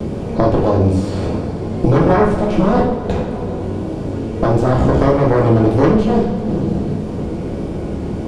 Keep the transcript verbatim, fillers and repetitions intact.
Ademals, nur auf der Schmerz. An Sachen kommen, die wir nicht wünschen.